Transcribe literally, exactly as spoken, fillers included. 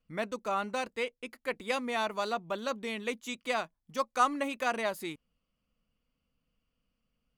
ਮੈਂ ਦੁਕਾਨਦਾਰ 'ਤੇ ਇੱਕ ਘਟੀਆ ਮਿਆਰ ਵਾਲਾ ਬੱਲਬ ਦੇਣ ਲਈ ਚੀਕਿਆ ਜੋ ਕੰਮ ਨਹੀਂ ਕਰ ਰਿਹਾ ਸੀ।